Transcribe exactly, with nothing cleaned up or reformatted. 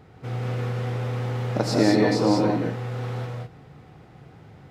That's the angle cylinder.